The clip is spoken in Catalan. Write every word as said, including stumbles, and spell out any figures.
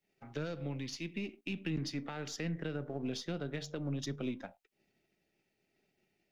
de municipi i principal centre de població d'aquesta municipalitat.